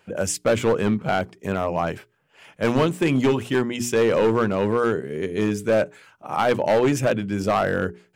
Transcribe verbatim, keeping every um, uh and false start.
a special impact in our life. And one thing you'll hear me say over and over is that I've always had a desire